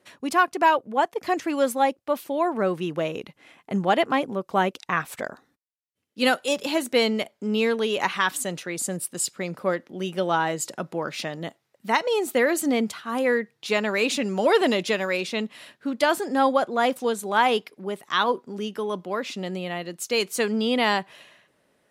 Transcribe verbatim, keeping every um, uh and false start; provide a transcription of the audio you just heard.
We talked about what the country was like before Roe v. Wade and what it might look like after. You know, it has been nearly a half century since the Supreme Court legalized abortion. That means there is an entire generation, more than a generation, who doesn't know what life was like without legal abortion in the United States. So, Nina,